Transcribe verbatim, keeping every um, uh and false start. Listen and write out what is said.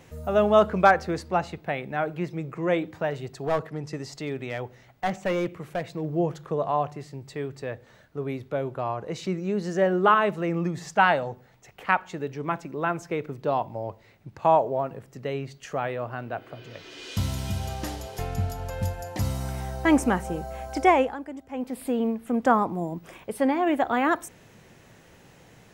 Hello and welcome back to A Splash of Paint. Now it gives me great pleasure to welcome into the studio S A A professional watercolour artist and tutor Louise Bogard, as she uses a lively and loose style to capture the dramatic landscape of Dartmoor in part one of today's Try Your Hand At project. Thanks Matthew. Today I'm going to paint a scene from Dartmoor. It's an area that I absolutely